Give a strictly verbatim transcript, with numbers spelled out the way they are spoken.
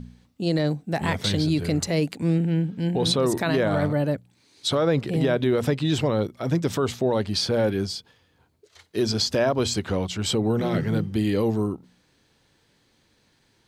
you know, the yeah, action you can take. Mm-hmm, mm-hmm. Well, so that's kind of yeah. how I read it. So I think, yeah. yeah, I do. I think you just want to, I think the first four, like you said, is, is establish the culture. So we're not mm-hmm. going to be over